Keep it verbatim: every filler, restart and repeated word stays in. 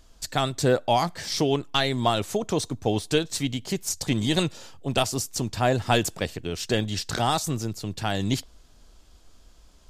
Kante Org schon einmal Fotos gepostet, wie die Kids trainieren, und das ist zum Teil halsbrecherisch, denn die Straßen sind zum Teil nicht